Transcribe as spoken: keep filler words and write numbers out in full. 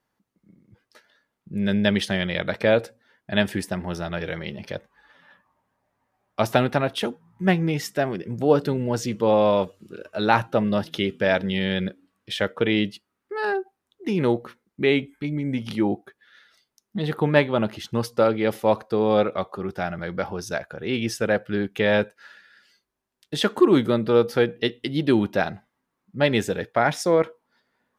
nem is nagyon érdekelt, mert nem fűztem hozzá nagy reményeket. Aztán utána csak megnéztem, voltunk moziba, láttam nagy képernyőn, és akkor így, dinók, még, még mindig jók. És akkor megvan a kis nosztalgia faktor, akkor utána meg behozzák a régi szereplőket, és akkor úgy gondolod, hogy egy, egy idő után megnézel egy párszor,